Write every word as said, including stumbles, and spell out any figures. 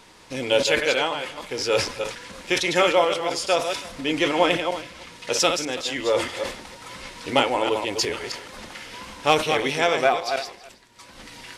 And uh, check that out, because uh, fifteen hundred dollars worth of stuff being given away, that's something that you, uh, you might want to look into. Okay, we have about